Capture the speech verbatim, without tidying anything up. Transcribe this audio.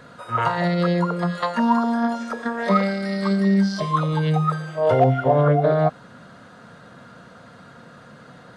I'm crazy over the